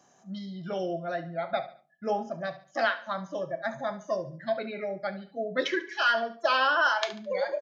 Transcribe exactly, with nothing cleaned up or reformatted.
มีโรงอะไรอย่างเงี้ยแบบโรงสำหรับสละความโสดแบบอ่ะความโสดเข้าไปในโรงตอนนี้กูไม่ขึ้นคานแล้วจ้าอะไรอย่างเงี้ย